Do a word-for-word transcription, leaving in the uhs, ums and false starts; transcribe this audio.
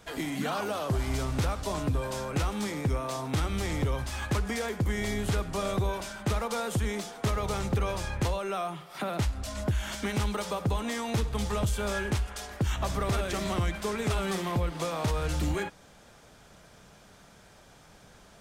Y ya la vi, anda con dos, la amiga me miró. Por V I P se pegó, claro que sí, claro que entró. Hola, je. Mi nombre es Bad Bunny, un gusto, un placer. Aprovechame hoy que obligado no me vuelve a ver.